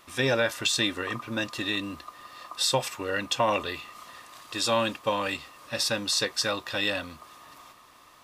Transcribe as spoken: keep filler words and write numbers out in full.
V L F receiver implemented in software entirely, designed by S M six L K M.